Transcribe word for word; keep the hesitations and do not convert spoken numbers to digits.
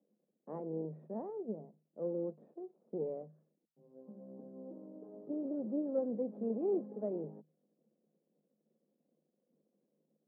а меньшая лучше всех. И любил он дочерей своих